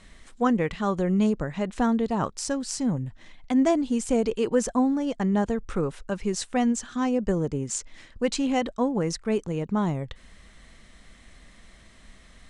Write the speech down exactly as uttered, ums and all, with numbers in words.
wondered how their neighbor had found it out so soon, and then he said it was only another proof of his friend's high abilities, which he had always greatly admired.